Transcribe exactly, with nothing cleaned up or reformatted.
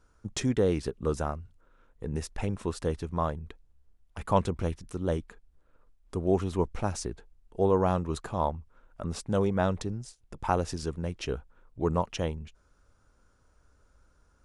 Two days at Lausanne, in this painful state of mind, I contemplated the lake. The waters were placid, all around was calm, and the snowy mountains, the palaces of nature, were not changed.